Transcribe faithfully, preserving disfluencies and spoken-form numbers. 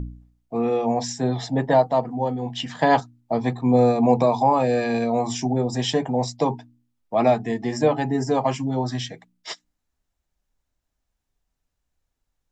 Euh, on se, on se mettait à table, moi et mon petit frère, avec me- mon daron, et on se jouait aux échecs non-stop. Voilà, des, des heures et des heures à jouer aux échecs.